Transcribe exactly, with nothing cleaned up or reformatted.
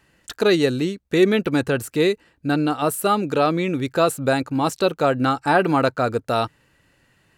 ಫರ್ಸ್ಟ್ಕ್ರೈಯಲ್ಲಿ payment ಮೆಥಡ್ಸ್ಗೆ ನನ್ನ Assam Gramin Vikas bank ಮಾಸ್ಟರ್ಕಾರ್ಡ್ನ add ಮಾಡಕ್ಕಾಗತ್ತಾ?